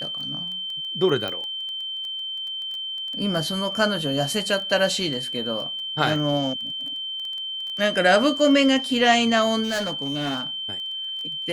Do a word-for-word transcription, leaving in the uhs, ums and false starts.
ったかな。どれだろ今その彼女痩せちゃったらしいですけど、う。はあい。の、なんかラブコメが嫌いな女の子がはい。いて、